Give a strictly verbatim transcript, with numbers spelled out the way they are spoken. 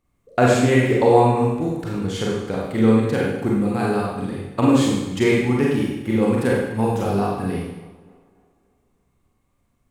ꯑꯖꯃꯦꯔꯒꯤ ꯑꯋꯥꯡ ꯅꯣꯡꯄꯣꯛ ꯊꯪꯕ ꯁꯔꯨꯛꯇ ꯀꯤꯂꯣꯃꯤꯇꯔ ꯀꯨꯟꯃꯉꯥ ꯂꯥꯞꯅ ꯂꯩ ꯑꯃꯁꯨꯡ ꯖꯦꯄꯨꯔꯗꯒꯤ ꯀꯤꯂꯣꯃꯤꯇꯔ ꯃꯧꯗ꯭ꯔꯥ ꯂꯥꯞꯅ ꯂꯩ꯫